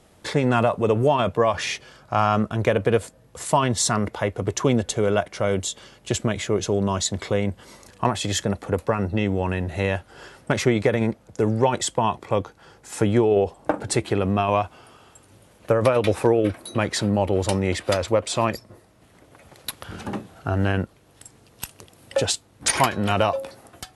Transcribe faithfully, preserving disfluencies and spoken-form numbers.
Clean that up with a wire brush um, and get a bit of fine sandpaper between the two electrodes. Just make sure it's all nice and clean. I'm actually just going to put a brand new one in here. Make sure you're getting the right spark plug for your particular mower. They're available for all makes and models on the East Bears website. And then just tighten that up